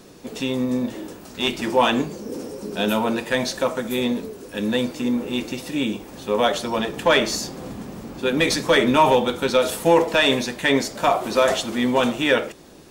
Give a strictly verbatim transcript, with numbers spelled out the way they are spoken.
nineteen eighty-one, and I won the King's Cup again in nineteen eighty-three, so I've actually won it twice. So it makes it quite novel because that's four times the King's Cup has actually been won here.